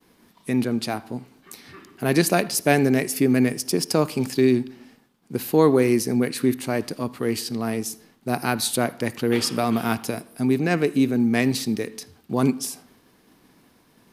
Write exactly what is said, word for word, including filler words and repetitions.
in Drumchapel. And I'd just like to spend the next few minutes just talking through the four ways in which we've tried to operationalize that abstract declaration of Alma Ata, and we've never even mentioned it once.